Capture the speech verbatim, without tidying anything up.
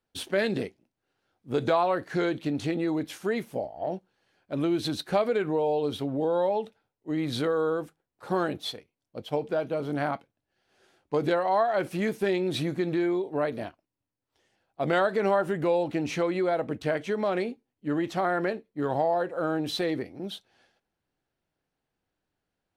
spending. The dollar could continue its free fall and lose its coveted role as a world reserve currency. Let's hope that doesn't happen. But there are a few things you can do right now. American Hartford Gold can show you how to protect your money, your retirement, your hard-earned savings.